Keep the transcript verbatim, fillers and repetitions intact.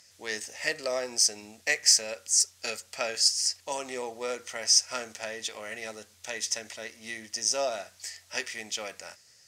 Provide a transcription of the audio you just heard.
with headlines and excerpts of posts on your WordPress homepage or any other page template you desire. I hope you enjoyed that.